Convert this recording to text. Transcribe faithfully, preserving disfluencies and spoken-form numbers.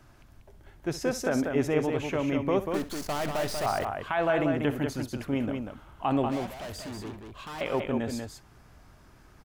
The system is able to show me both groups side by side, highlighting the differences between them. On the left, I see the high openness